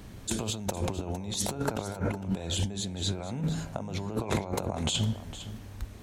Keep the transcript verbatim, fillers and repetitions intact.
És presentar el protagonista carregat d'un pes més i més gran a mesura que el relat avança.